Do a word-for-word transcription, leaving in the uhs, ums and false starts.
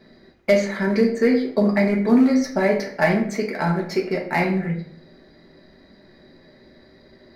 Es handelt sich um eine bundesweit einzigartige Einrichtung.